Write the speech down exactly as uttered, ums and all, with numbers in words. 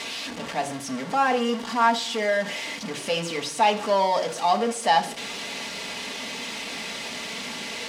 your presence in your body, posture, your phase, your cycle. It's all good stuff.